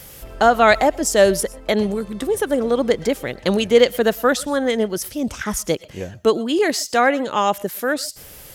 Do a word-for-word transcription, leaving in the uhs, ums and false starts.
of our episodes, and we're doing something a little bit different. And we did it for the first one, and it was fantastic. Yeah. But we are starting off the first